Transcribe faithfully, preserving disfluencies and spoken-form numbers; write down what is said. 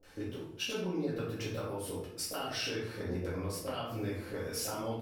Tu szczególnie dotyczy to osób starszych, niepełnosprawnych, samotnych.